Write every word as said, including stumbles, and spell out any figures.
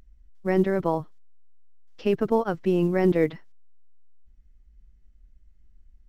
Renderable. Capable of being rendered.